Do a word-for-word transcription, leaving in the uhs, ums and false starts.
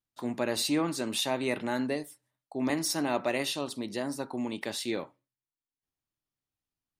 comparacions amb Xavi Hernández comencen a aparèixer als mitjans de comunicació.